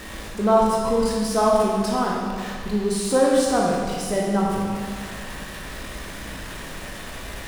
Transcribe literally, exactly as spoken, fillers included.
The master caught himself all the time, but he was so stomached he said nothing.